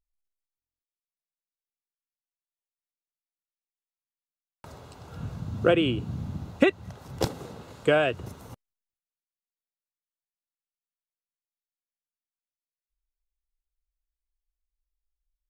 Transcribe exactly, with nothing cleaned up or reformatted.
Ready, hit! Good.